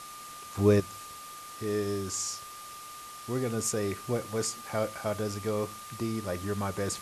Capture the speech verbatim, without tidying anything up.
with his, we're gonna say, what what's how how does it go, D? Like, you're my best